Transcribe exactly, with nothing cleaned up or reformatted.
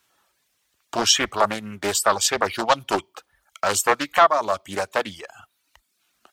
Possiblement des de la seva joventut es dedicava a la pirateria.